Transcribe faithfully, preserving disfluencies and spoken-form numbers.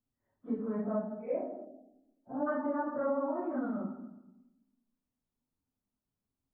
Que tu ia fazer o quê? Ah, tem a prova amanhã.